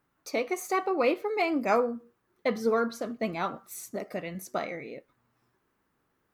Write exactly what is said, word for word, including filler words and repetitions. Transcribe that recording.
take a step away from it and go absorb something else that could inspire you.